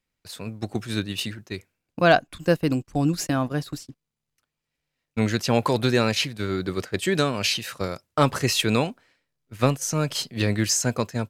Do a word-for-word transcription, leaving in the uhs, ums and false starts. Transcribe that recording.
sont beaucoup plus de difficultés. Voilà, tout à fait. Donc pour nous, c'est un vrai souci. Donc je tiens encore deux derniers chiffres de, de votre étude, hein, un chiffre impressionnant. vingt-cinq virgule cinquante et un